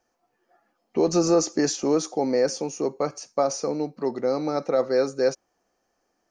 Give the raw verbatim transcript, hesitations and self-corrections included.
Todas as pessoas começam sua participação no programa através desta